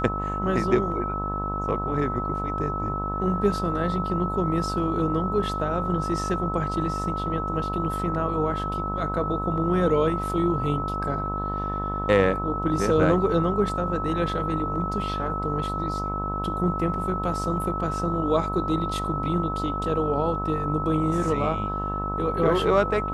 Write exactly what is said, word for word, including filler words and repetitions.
Mas E um, depois, só com o review que eu fui entender. um personagem que no começo eu, eu não gostava, não sei se você compartilha esse sentimento, mas que no final eu acho que acabou como um herói, foi o Hank, cara. É, O policial, eu não, go- verdade. eu não gostava dele, eu achava ele muito chato, mas des- tu- com o tempo foi passando, foi passando o arco dele descobrindo que, que era o Walter no banheiro lá. Sim. Eu, eu Eu, acho. eu até que